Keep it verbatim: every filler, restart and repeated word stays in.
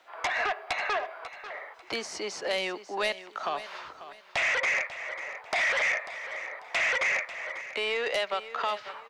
This is a wet cough. Do you ever cough